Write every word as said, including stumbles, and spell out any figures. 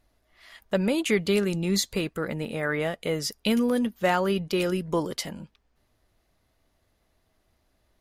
The major daily newspaper in the area is Inland Valley Daily Bulletin.